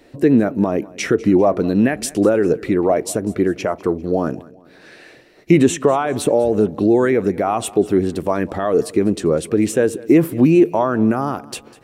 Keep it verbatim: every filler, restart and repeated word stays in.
thing that might trip you up. In the next letter that Peter writes, Second Peter chapter one, he describes all the glory of the gospel through his divine power that's given to us. But he says, if we are not